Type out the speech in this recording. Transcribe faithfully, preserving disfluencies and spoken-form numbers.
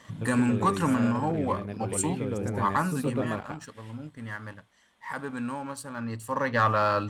جا بس من لو كتر ما ان يستاهل هو يعني لو مبسوط وليد لو يستاهل وعنده حاسه جميع طبعا. الانشطه اللي ممكن يعملها، حابب ان هو مثلا يتفرج على